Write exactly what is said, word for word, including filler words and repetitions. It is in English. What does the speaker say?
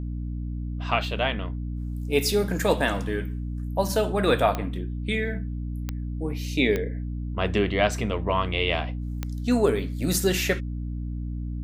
How should I know? It's your control panel, dude. Also, where do I talk into? Here or here? My dude, you're asking the wrong A I. You were a useless ship.